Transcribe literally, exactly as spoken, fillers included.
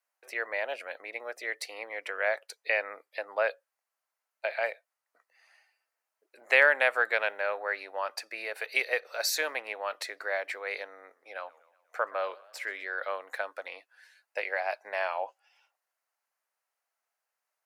with your management, meeting with your team, your direct, and, and let, I, I they're never going to know where you want to be, if it, it, assuming you want to graduate and, you know, promote through your own company that you're at now.